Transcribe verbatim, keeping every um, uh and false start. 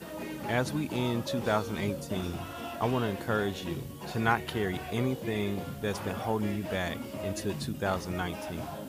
As we end two thousand eighteen, I want to encourage you to not carry anything that's been holding you back into two thousand nineteen.